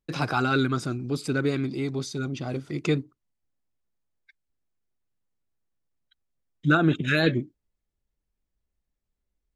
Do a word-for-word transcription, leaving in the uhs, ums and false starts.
اضحك على الاقل، مثلا بص ده بيعمل ايه، بص ده مش عارف ايه كده. لا مش عادي.